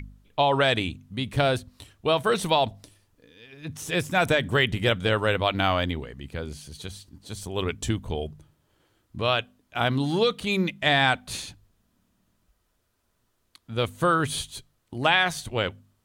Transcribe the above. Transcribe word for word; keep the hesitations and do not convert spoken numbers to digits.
already because, well, first of all, it's it's not that great to get up there right about now anyway because it's just it's just a little bit too cold. But I'm looking at the first last wait